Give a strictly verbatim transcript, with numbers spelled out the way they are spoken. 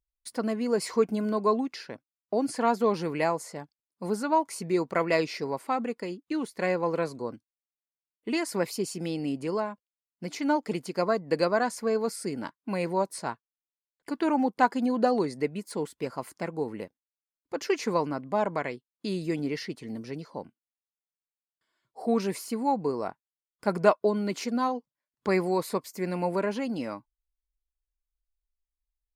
становилось хоть немного лучше, он сразу оживлялся, вызывал к себе управляющего фабрикой и устраивал разгон. Лез во все семейные дела, начинал критиковать договора своего сына, моего отца, которому так и не удалось добиться успехов в торговле. Подшучивал над Барбарой и ее нерешительным женихом. Хуже всего было, когда он начинал, по его собственному выражению,